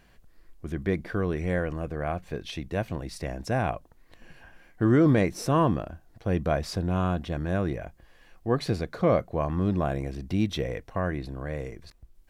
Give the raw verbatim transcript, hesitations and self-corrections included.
With her big curly hair and leather outfit, she definitely stands out. Her roommate, Salma, played by Sanaa Jamilia, works as a cook while moonlighting as a D J at parties and raves.